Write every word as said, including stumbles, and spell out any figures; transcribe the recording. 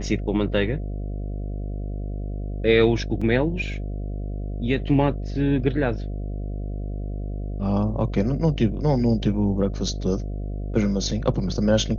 aquecido com manteiga, é os cogumelos e é tomate grelhado. Ah, ok. Não, não tive, não, não tive o breakfast todo. Mas mesmo assim. Opa, mas também acho que